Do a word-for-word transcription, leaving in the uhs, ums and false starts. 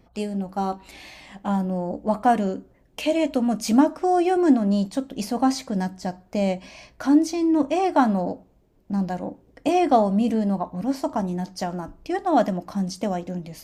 っていうのがあの分かるけれども、字幕を読むのにちょっと忙しくなっちゃって、肝心の映画のなんだろう映画を見るのがおろそかになっちゃうなっていうのはでも感じてはいるんです。